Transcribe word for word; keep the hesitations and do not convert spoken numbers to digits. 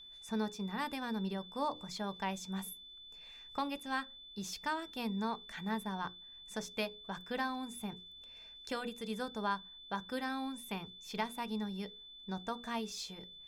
その地ならではの魅力をご紹介します。今月は石川県の金沢、そして和倉温泉、強立リゾートは和倉温泉白鷺の湯、能登海舟、